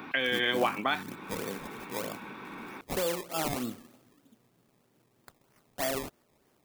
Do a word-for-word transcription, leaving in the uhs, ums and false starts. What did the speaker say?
เออหวานปะ So um, as